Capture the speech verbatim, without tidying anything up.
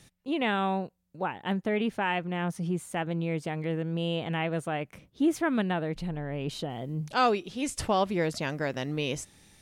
you know, what? I'm thirty-five now, so he's seven years younger than me. And I was like, he's from another generation. Oh, he's twelve years younger than me.